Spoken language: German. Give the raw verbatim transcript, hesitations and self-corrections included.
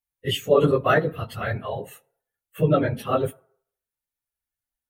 Ich fordere beide Parteien auf, fundamentale